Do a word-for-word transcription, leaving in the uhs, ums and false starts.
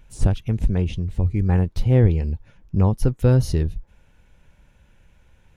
such information for humanitarian, not subversive,